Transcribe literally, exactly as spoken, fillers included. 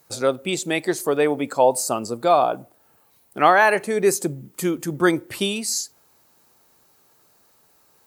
Blessed are the peacemakers, for they will be called sons of God. And our attitude is to, to, to bring peace